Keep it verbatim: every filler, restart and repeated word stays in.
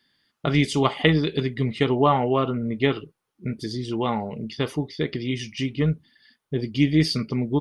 ad yettweḥḥid deg umkerwa war nnger n tzizwa deg tafukt akked yijeǧǧigen deg yidis n temguḍt